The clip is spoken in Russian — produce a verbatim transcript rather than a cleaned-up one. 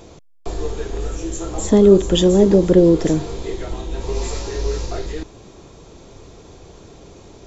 салют пожелай доброе утро